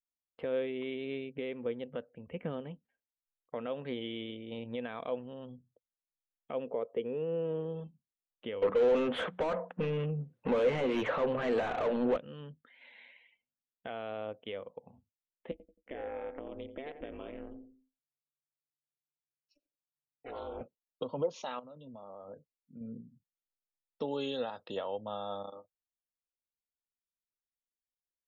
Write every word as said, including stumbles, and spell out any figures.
chơi game với nhân vật mình thích hơn ấy. Còn ông thì như nào, ông ông có tính kiểu role support mới hay gì không, hay là ông vẫn ờ, kiểu thích cả Ronnie Pet và mới hơn? Ờ, tôi không biết sao nữa nhưng mà ừm, tôi là kiểu mà